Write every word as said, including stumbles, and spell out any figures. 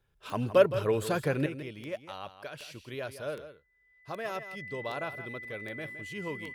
ہم پر بھروسہ کرنے کے لیے آپ کا شکریہ، سر۔ ہمیں آپ کی دوبارہ خدمت کرنے میں خوشی ہوگی۔